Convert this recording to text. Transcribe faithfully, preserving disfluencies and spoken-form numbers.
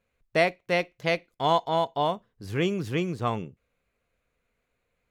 tech tech ঠেক অ অ অ ঝ্ৰিং ঝ্ৰিং ঝং